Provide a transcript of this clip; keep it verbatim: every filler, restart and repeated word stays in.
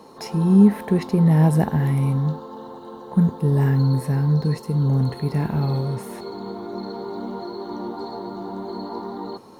Tief durch die Nase ein und langsam durch den Mund wieder aus.